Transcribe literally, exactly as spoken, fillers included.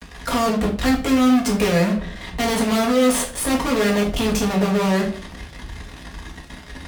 called the Pantheon de Guerre, and is a marvelous cycloramic painting of the war.